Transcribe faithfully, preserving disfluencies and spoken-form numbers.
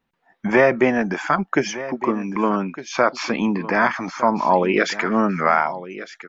Wêr binne de famkesboeken bleaun sa't se yn de dagen fan alearst skreaun waarden?